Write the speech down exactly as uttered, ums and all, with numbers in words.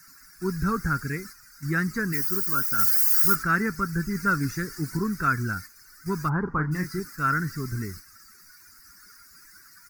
उद्धव ठाकरे यांच्या नेतृत्वाचा व कार्यपद्धतीचा विषय उकरून काढला व बाहेर पडण्याचे कारण शोधले.